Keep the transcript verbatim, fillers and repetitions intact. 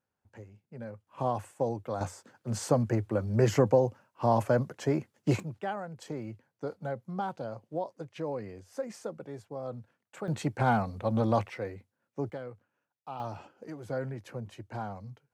You know, half full glass, and some people are miserable, half empty. You can guarantee that no matter what the joy is, say somebody's won twenty pounds on the lottery, they'll go, ah, it was only twenty pounds.